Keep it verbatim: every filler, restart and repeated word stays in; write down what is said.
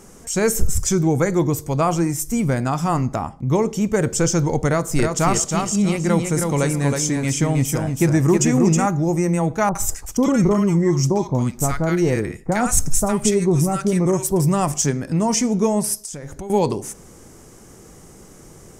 przez skrzydłowego gospodarzy Stevena Hunta. Goalkeeper przeszedł operację czaszki i nie grał przez kolejne trzy miesiące. Kiedy wrócił, na głowie miał kask, w którym bronił już do końca kariery. Kask stał się jego znakiem rozpoznawczym. Nosił go z trzech powodów.